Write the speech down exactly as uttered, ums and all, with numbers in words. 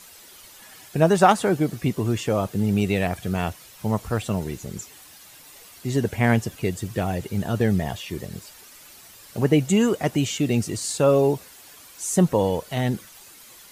But now there's also a group of people who show up in the immediate aftermath for more personal reasons. These are the parents of kids who've died in other mass shootings. And what they do at these shootings is so simple and